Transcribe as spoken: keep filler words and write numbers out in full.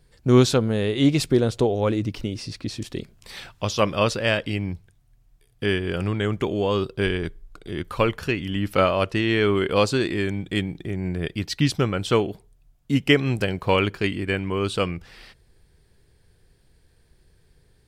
Noget, som øh, ikke spiller en stor rolle i det kinesiske system. Og som også er en, øh, og nu nævnte du ordet, øh, øh, koldkrig lige før, og det er jo også en, en, en, et skisme, man så igennem den kolde krig, i den måde, som